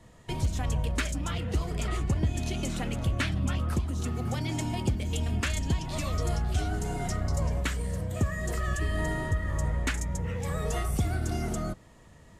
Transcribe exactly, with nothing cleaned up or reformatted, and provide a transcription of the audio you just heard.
Bitches trying to get lit, my dude. And one of the chickens trying to get in my cool. Cause you were one in a million, there ain't a man like you.